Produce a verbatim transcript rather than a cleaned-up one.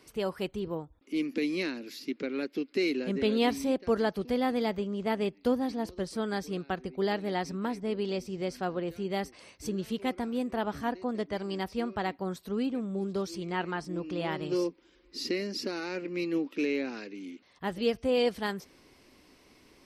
este objetivo. Empeñarse por la tutela Empeñarse por la tutela de la dignidad de todas las personas y en particular de las más débiles y desfavorecidas significa también trabajar con determinación para construir un mundo sin armas nucleares. Senza armi nucleari. Advierte Francisco